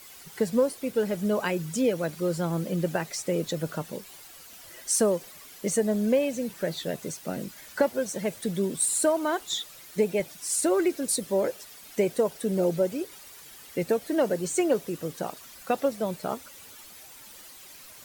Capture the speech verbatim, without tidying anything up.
because most people have no idea what goes on in the backstage of a couple. So it's an amazing pressure at this point. Couples have to do so much. They get so little support. They talk to nobody. They talk to nobody. Single people talk. Couples don't talk.